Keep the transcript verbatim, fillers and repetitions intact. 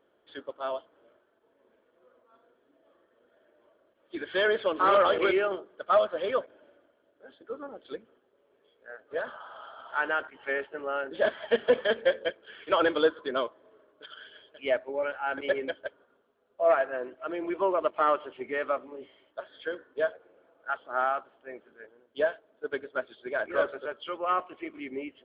superpower. See, the fairies one. Power to heal. The power to heal. That's a good one, actually. Yeah. Yeah. And anti-first in line. Yeah. You're not an invalid, you know. Yeah, but what I mean. All right then. I mean, we've all got the power to forgive, haven't we? That's true. Yeah. That's the hardest thing to do. Yeah. The biggest message to get. You know, it's a trouble. Half the people you meet